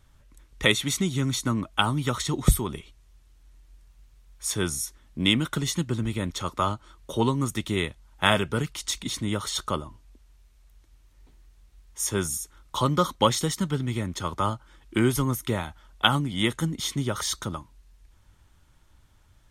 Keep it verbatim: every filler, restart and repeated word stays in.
Tashvishni yengishning eng yaxshi usuli. Siz nima qilishni bilmagan chaqda qo'lingizdagi har bir kichik ishni yaxshi qiling. Siz qandoq boshlashni bilmagan chaqda o'zingizga eng yaqin ishni yaxshi qiling.